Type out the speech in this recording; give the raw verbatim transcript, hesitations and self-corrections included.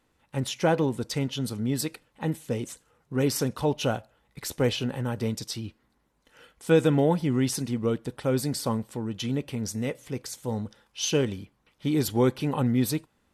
and straddle the tensions of music and faith, race and culture, expression and identity. Furthermore, he recently wrote the closing song for Regina King's Netflix film, Shirley. He is working on music